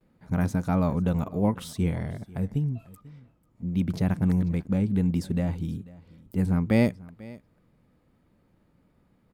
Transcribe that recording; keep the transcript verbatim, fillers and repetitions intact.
ngerasa kalau udah nggak works ya, I think dibicarakan dengan baik-baik dan disudahi. Jangan sampai